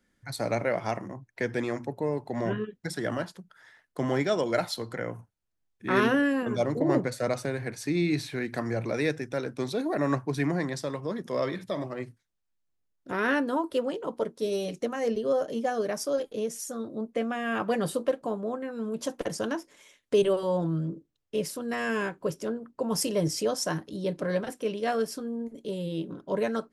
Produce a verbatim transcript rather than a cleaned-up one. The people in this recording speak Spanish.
empezar a rebajar, ¿no? Que tenía un poco como, Ah, ¿qué se llama esto? Como hígado graso, creo. Y le ah, mandaron como a uh, empezar a hacer ejercicio y cambiar la dieta y tal. Entonces, bueno, nos pusimos en esa los dos y todavía estamos ahí. ah, no, qué bueno, porque el tema del hígado, hígado graso es uh, un tema, bueno, súper común en muchas personas, pero mm, es una cuestión como silenciosa y el problema es que el hígado es un eh, órgano